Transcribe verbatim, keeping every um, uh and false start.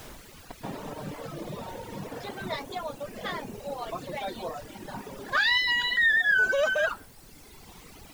这个软件我都看过，基本以前的。